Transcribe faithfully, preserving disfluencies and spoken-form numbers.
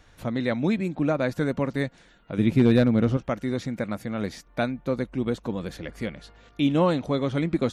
Familia muy vinculada a este deporte, ha dirigido ya numerosos partidos internacionales, tanto de clubes como de selecciones. Y no en Juegos Olímpicos,